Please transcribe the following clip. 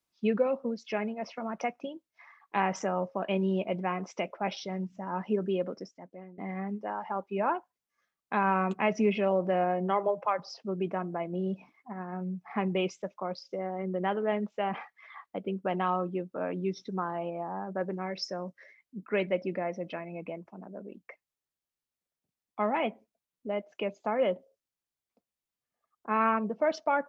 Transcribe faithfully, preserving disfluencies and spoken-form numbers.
Hugo, who's joining us from our tech team. Uh, so for any advanced tech questions, uh, he'll be able to step in and uh, help you out. Um, as usual, the normal parts will be done by me. Um, I'm based, of course, uh, in the Netherlands. Uh, I think by now you've uh, used to my uh, webinar, so great that you guys are joining again for another week. All right, let's get started. Um, the first part